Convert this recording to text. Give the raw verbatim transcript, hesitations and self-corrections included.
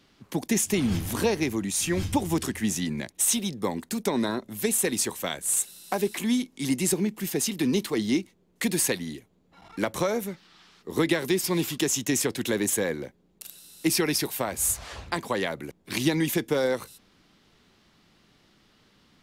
Pour tester une vraie révolution pour votre cuisine, Silite Bank tout en un, vaisselle et surface. Avec lui, il est désormais plus facile de nettoyer que de salir. La preuve? Regardez son efficacité sur toute la vaisselle. Et sur les surfaces. Incroyable. Rien ne lui fait peur.